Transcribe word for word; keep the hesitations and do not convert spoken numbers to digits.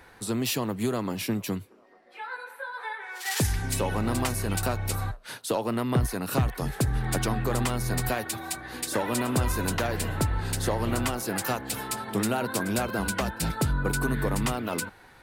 O'zim ishonib yuraman shunchun. Sog'inaman seni qattiq, sog'inaman seni har tong. Qachon ko'raman seni qaytib, sog'inaman seni daydi, sog'inaman seni qattiq. Tunlar tonglardan battar, bir kuni ko'raman albatta.